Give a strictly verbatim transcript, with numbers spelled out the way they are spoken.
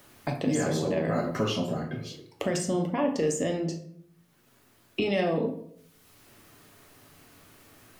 practice yes, or whatever. Pra- personal practice. Personal practice. And, you know,